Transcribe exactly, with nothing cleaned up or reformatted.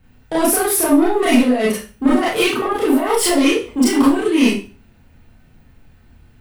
ओ सब समूह में गेलथि, मुदा एकमात्र वएह छलीह जे घुरलीह।